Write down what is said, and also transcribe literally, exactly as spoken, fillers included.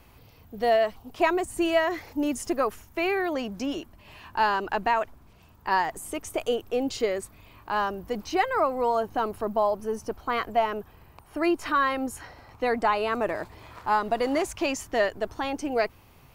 The Camisea needs to go fairly deep, um, about uh, six to eight inches. Um, the general rule of thumb for bulbs is to plant them three times their diameter. Um, but in this case, the, the planting rec